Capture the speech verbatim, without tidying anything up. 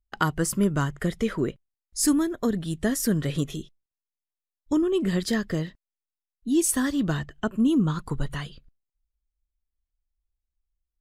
आपस में बात करते हुए सुमन और गीता सुन रही थी। उन्होंने घर जाकर ये सारी बात अपनी माँ को बताई।